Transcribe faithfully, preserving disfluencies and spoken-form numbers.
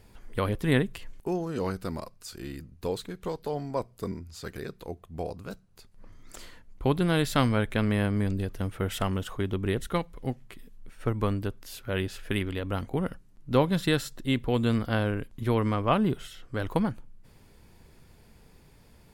Jag heter Erik. Och jag heter Mats. Idag ska vi prata om vattensäkerhet och badvett. Podden är i samverkan med Myndigheten för samhällsskydd och beredskap och Förbundet Sveriges frivilliga brandkårer. Dagens gäst i podden är Jorma Vallius. Välkommen!